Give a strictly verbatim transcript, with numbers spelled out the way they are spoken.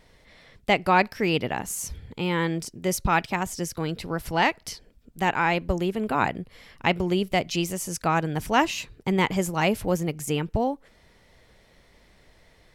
that God created us. And this podcast is going to reflect that I believe in God. I believe that Jesus is God in the flesh and that his life was an example